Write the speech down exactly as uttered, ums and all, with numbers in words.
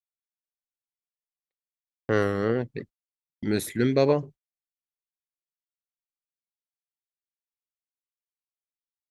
Hı, Müslüm Baba.